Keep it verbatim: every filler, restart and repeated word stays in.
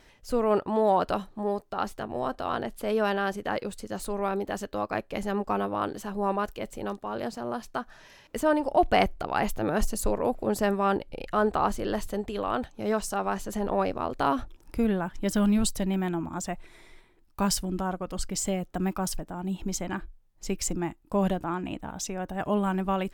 surun muoto muuttaa sitä muotoaan, että se ei ole enää sitä, just sitä surua, mitä se tuo kaikkea siinä mukana, vaan sä huomaatkin, että siinä on paljon sellaista. Se on niinku opettavaista myös se suru, kun sen vaan antaa sille sen tilan ja jossain vaiheessa sen oivaltaa. Kyllä, ja se on just se nimenomaan se kasvun tarkoituskin se, että me kasvetaan ihmisenä. Siksi me kohdataan niitä asioita ja ollaan ne valit,